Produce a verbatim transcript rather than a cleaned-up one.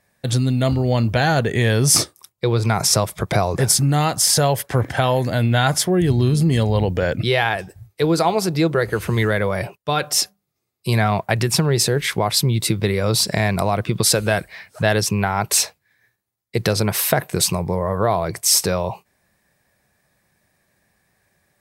And the number one bad is it was not self-propelled. It's not self-propelled, and that's where you lose me a little bit. Yeah, it was almost a deal breaker for me right away. But, you know, I did some research, watched some YouTube videos, and a lot of people said that that is not, it doesn't affect the snowblower overall. It's still